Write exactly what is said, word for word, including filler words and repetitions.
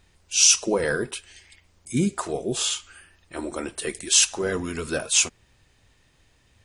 squared equals, and we're going to take the square root of that. So